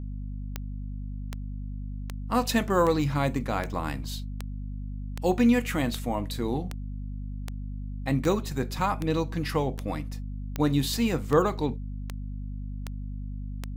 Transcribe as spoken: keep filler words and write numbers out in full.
I'll temporarily hide the guidelines. Open your Transform tool and go to the top middle control point. When you see a vertical